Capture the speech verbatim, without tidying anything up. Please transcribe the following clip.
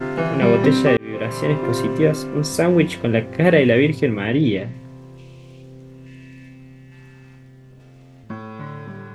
Una botella de vibraciones positivas, un sándwich con la cara de la Virgen María.